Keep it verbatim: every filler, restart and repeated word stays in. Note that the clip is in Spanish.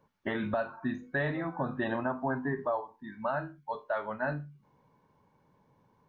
El baptisterio contiene una fuente bautismal octogonal.